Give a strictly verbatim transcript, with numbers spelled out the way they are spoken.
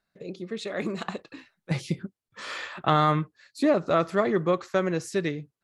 Thank you for sharing that. Thank you. Um, so yeah, uh, throughout your book, Feminist City,